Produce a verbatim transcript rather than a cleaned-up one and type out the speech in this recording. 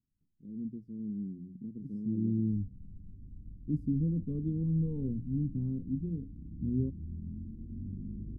Realmente son una persona maravillosa. Sí. Y sí, sobre todo, digo, cuando uno está, viste, medio